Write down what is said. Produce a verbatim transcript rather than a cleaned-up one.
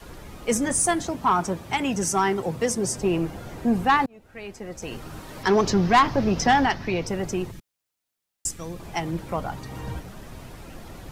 is an essential part of any design or business team who value creativity and want to rapidly turn that creativity into a useful end product.